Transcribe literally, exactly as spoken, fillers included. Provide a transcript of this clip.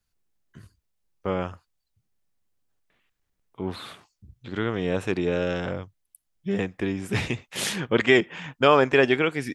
Pa, uf, yo creo que mi vida sería bien triste. Porque, no, mentira, yo creo que sí,